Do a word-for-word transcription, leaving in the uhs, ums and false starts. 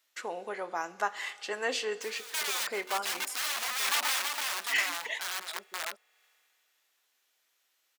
宠物或者玩伴，真的是就是可以帮你。